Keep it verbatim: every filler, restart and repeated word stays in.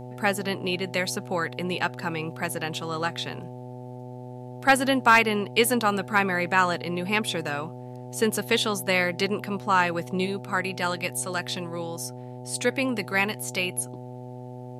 the president needed their support in the upcoming presidential election. President Biden isn't on the primary ballot in New Hampshire, though, since officials there didn't comply with new party delegate selection rules, stripping the Granite State's